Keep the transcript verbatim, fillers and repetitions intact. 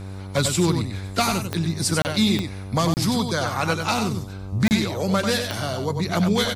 السوري. تعرف اللي إسرائيل موجودة على الأرض بعملائها وبأموال